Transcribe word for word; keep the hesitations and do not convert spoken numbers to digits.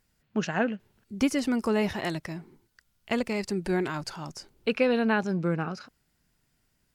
moest huilen. Dit is mijn collega Elke. Elke heeft een burn-out gehad. Ik heb inderdaad een burn-out gehad.